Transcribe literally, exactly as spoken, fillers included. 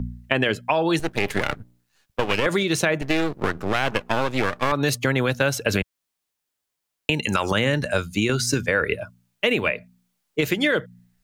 And there's always the Patreon. But whatever you decide to do, we're glad that all of you are on this journey with us as we in the land of Vio Severia. Anyway, if in your